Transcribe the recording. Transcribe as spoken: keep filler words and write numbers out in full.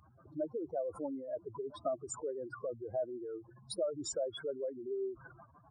Like in California, at the Great Stompers Square Dance Club, they're having their Stars and Stripes, Red, White, and Blue